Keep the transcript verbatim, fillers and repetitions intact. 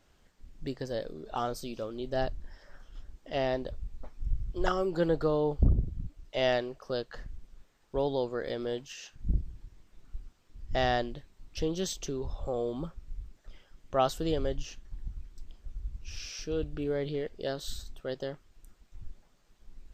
because I honestly you don't need that. And now I'm gonna go and click roll over image and change this to home. Browse for the image. Should be right here. Yes, it's right there.